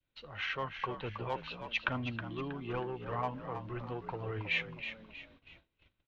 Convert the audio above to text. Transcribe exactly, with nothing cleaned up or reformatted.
are short-coated dogs which come in blue, yellow, brown or brindle coloration.